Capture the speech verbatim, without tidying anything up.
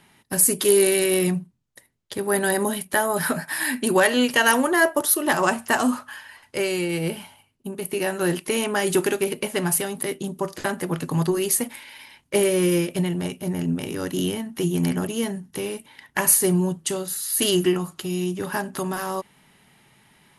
Así que, que bueno, hemos estado, igual cada una por su lado, ha estado eh, investigando el tema y yo creo que es demasiado inte- importante porque como tú dices, eh, en el, me- en el Medio Oriente y en el Oriente hace muchos siglos que ellos han tomado